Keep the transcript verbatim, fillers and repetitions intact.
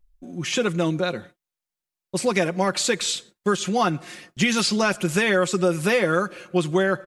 should have known better. Let's look at it. Mark six, verse one. Jesus left there, so the there was where